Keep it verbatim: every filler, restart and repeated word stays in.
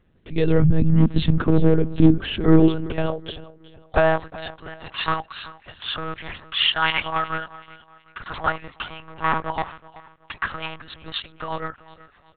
Together a magnificent cohort of dukes, earls, and counts. Bath, splendid shouts, insurgent, shining armor, proclaiming King Rudolph to claim his missing daughter.